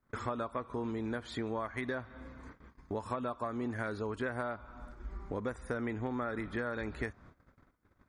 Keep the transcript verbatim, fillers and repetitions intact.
خلقكم من نفس واحدة وخلق منها زوجها وبث منهما رجالا كثيرا